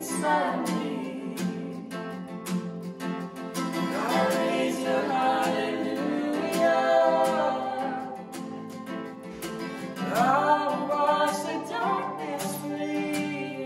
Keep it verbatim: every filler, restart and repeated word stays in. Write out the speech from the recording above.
inside me. God raise your hallelujah. God wash the darkness free.